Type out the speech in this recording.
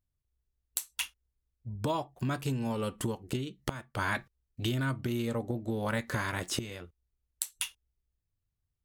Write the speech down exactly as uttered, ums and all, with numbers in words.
Bok ma kingolo twokgi patpat gin abiro gugure karacel.